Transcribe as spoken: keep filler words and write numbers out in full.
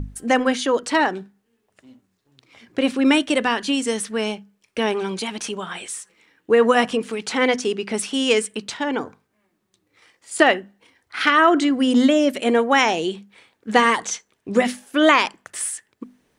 then we're short term. But if we make it about Jesus, we're going longevity-wise. We're working for eternity because he is eternal. So how do we live in a way that reflects